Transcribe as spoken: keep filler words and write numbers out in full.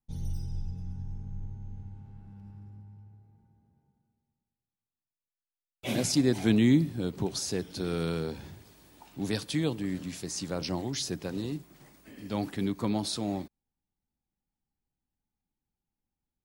Merci d'être venu pour cette euh, ouverture du, du Festival Jean Rouch cette année. Donc nous commençons